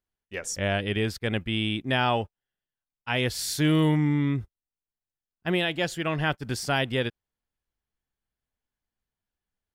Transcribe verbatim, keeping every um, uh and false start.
Yes. Uh, it is going to be... Now, I assume... I mean, I guess we don't have to decide yet.